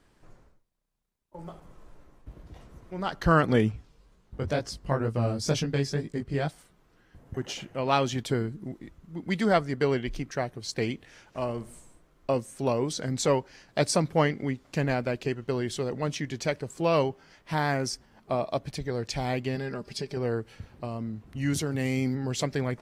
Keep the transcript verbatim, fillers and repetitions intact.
Well, not, well, not currently, but that's part of uh, session-based A P F, which allows you to. We do have the ability to keep track of state of of flows, and so at some point we can add that capability so that once you detect a flow has uh, a particular tag in it or a particular um, username or something like